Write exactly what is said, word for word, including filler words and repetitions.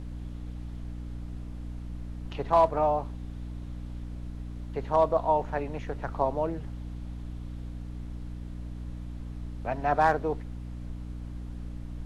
کتاب را کتاب آفرینش و تکامل و نبرد و